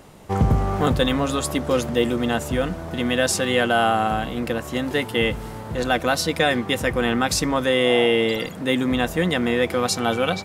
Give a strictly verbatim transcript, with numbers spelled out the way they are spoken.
Bueno, tenemos dos tipos de iluminación. Primera sería la increciente, que es la clásica, empieza con el máximo de, de iluminación y a medida que pasan las horas